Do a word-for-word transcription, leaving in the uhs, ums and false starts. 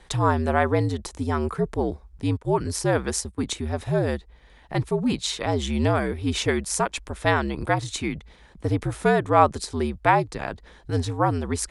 time that I rendered to the young cripple, the important service of which you have heard, and for which, as you know, he showed such profound ingratitude that he preferred rather to leave Baghdad than to run the risk